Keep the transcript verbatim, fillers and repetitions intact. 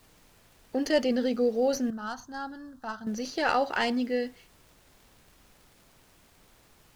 Unter den rigorosen Maßnahmen waren sicher auch einige